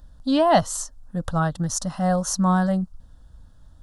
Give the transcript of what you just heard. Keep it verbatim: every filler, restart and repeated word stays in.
"Yes," replied Mister Hale, smiling.